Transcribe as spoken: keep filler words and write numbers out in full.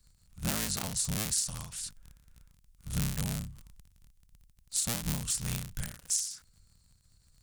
There is also a soft Vendôme, sold mostly in Paris.